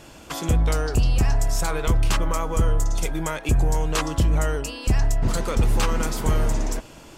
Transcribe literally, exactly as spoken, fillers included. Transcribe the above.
In the third, yeah. Solid, I'm keeping my word. Can't be my equal, I don't know what you heard. Yeah. Crank up the phone, I swear.